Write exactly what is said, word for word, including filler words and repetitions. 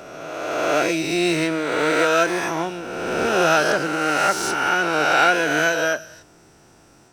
أيديهم وجوارحهم وهدفنا الحق سبحانه وتعالى بهذا